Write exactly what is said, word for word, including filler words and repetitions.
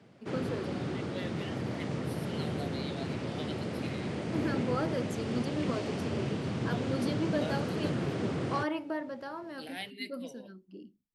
बिल्कुल सो जाए। हाँ, बहुत अच्छी, मुझे भी बहुत अच्छी लगी। अब मुझे भी बताओ फिर, और एक बार बताओ, मैं अपनी लाइन को भी देखो, सुनाऊंगी।